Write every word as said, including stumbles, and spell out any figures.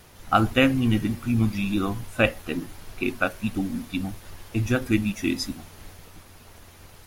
Al termine del primo giro Vettel, che è partito ultimo, è già tredicesimo.